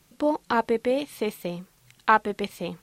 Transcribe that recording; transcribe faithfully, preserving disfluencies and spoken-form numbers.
appcc, appc.